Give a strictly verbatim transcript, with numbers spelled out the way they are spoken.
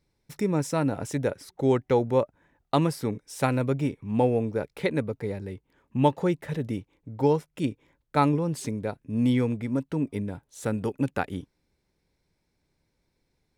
ꯒꯣꯜꯐꯀꯤ ꯃꯁꯥꯟꯅ ꯑꯁꯤꯗ ꯁ꯭ꯀꯣꯔ ꯇꯧꯕ ꯑꯃꯁꯨꯡ ꯁꯥꯟꯅꯕꯒꯤ ꯃꯑꯣꯡꯗ ꯈꯦꯠꯅꯕ ꯀꯌꯥ ꯂꯩ꯫ ꯃꯈꯣꯏ ꯈꯔꯗꯤ ꯒꯣꯜꯐꯀꯤ ꯀꯥꯡꯂꯣꯟꯁꯤꯡꯗ ꯅꯤꯌꯣꯝꯒꯤ ꯃꯇꯨꯡ ꯏꯟꯅ ꯁꯟꯗꯣꯛꯅ ꯇꯥꯛꯏ꯫